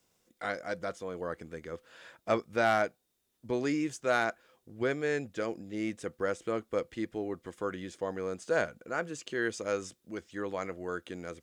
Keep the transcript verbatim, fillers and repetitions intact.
I, I that's the only word I can think of, uh, that believes that women don't need to breast milk, but people would prefer to use formula instead. And I'm just curious, as with your line of work and as a